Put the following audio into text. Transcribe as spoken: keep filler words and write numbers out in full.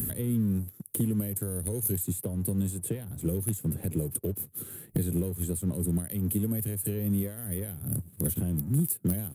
één kilometer hoger is die stand, dan is het ja, is logisch, want het loopt op. Is het logisch dat zo'n auto maar één kilometer heeft gereden in een jaar? Ja, waarschijnlijk niet. Maar ja,